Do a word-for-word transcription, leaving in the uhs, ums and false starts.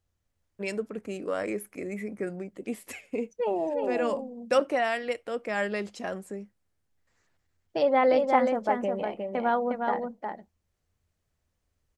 poniendo porque digo, ay, es que dicen que es muy triste. Pero Oh. tengo que darle, tengo que darle el chance. Sí, dale Sí, dale chance para que chance para veas, que te va a veas, te va a gustar. gustar.